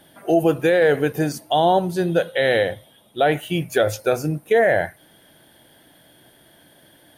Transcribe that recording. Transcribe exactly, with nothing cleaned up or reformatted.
over there with his arms in the air like he just doesn't care.